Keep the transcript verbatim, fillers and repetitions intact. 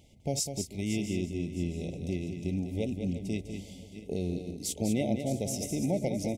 passe pour créer des, des, des, des, des nouvelles unités. Euh, ce qu'on est en train d'assister, moi par exemple,